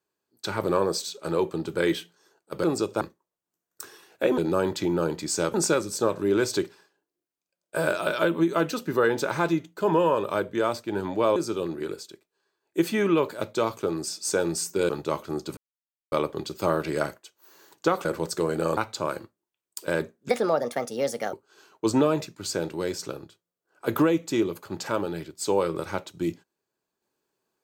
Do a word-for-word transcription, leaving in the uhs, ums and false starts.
to have an honest and open debate about that. In nineteen ninety-seven says it's not realistic. Uh, I, I'd, I'd just be very interested. Had he come on, I'd be asking him, well, is it unrealistic? If you look at Docklands since the Docklands Development Authority Act, Docklands, what's going on at that time, uh, little more than twenty years ago, was ninety percent wasteland. A great deal of contaminated soil that had to be